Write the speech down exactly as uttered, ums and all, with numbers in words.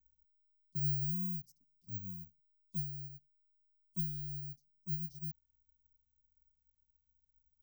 Give me another one next week. Mm-hmm. Um, and largely